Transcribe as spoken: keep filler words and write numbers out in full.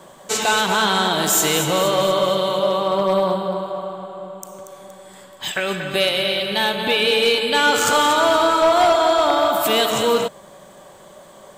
कहाँ से हो हुब्बे नबी न खौफ खुद